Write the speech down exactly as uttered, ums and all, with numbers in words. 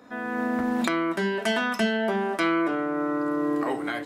Oh, nice.